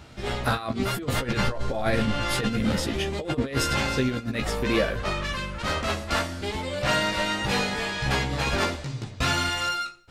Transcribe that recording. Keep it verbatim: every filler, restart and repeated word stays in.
um, feel free to drop by and send me a message. All the best. See you in the next video.